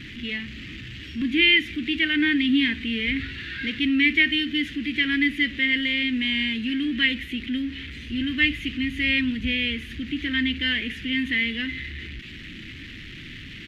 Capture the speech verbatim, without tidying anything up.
किया। मुझे स्कूटी चलाना नहीं आती है, लेकिन मैं चाहती हूँ कि स्कूटी चलाने से पहले मैं यूलू बाइक सीख लूँ। यूलू बाइक सीखने से मुझे स्कूटी चलाने का एक्सपीरियंस आएगा।